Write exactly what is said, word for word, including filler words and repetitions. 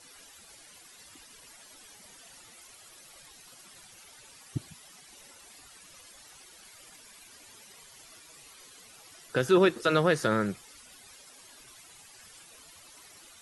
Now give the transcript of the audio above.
可是会真的会省很